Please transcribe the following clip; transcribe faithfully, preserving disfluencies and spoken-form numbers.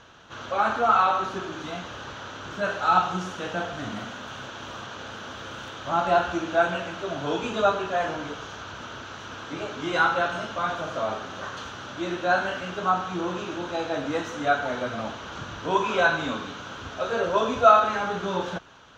पांचवा आप इससे पूछें सर आप जिस सेटअप में हैं वहाँ पे आपकी रिटायरमेंट इनकम होगी जब आप रिटायर्ड होंगे, ठीक है। ये यहाँ पे आपने पांचवा सवाल पूछा, ये रिटायरमेंट इनकम आपकी होगी, वो कहेगा यस या कहेगा नो, होगी या नहीं होगी। अगर होगी तो आपने यहाँ पे दो ऑप्शन